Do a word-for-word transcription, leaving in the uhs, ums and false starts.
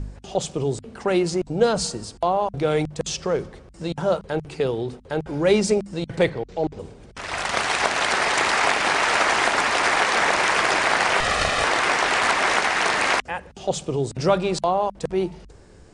Hospitals are crazy. Nurses are going to stroke the hurt and killed and raising the pickle on them. At hospitals, druggies are to be